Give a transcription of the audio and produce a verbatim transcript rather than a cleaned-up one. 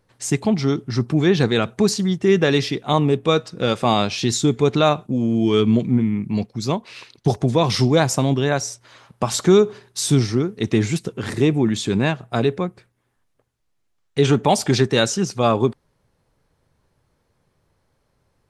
c'est quand je, je pouvais, j'avais la possibilité d'aller chez un de mes potes, enfin, euh, chez ce pote-là ou euh, mon, mon cousin, pour pouvoir jouer à San Andreas. Parce que ce jeu était juste révolutionnaire à l'époque. Et je pense que G T A six va